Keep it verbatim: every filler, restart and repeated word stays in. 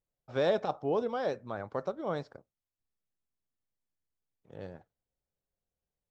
Velho, tá podre, mas é, mas é um porta-aviões, cara. É.